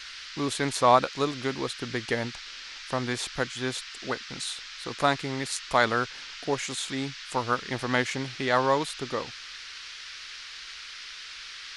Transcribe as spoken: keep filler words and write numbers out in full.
Lucian saw that little good was to be gained from this prejudiced witness, so thanking Miss Tyler cautiously for her information, he arose to go.